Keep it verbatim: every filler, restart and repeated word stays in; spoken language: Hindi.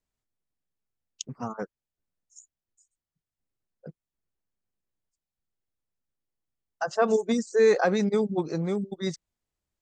हाँ। अच्छा, मूवीज से अभी न्यू न्यू मूवीज